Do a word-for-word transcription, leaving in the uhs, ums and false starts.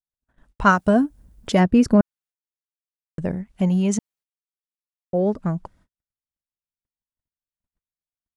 Papa, Jappy's going to and he is old uncle.